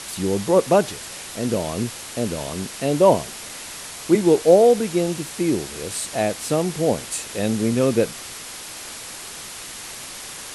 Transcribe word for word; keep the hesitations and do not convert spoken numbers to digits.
your budget, and on and on and on. We will all begin to feel this at some point, and we know that